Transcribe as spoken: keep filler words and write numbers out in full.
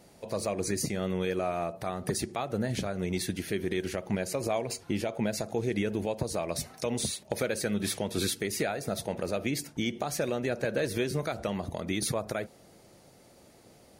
As aulas esse ano ela está antecipada, né? Já no início de fevereiro já começa as aulas e já começa a correria do volta às aulas. Estamos oferecendo descontos especiais nas compras à vista e parcelando em até dez vezes no cartão, Marcondes. Isso atrai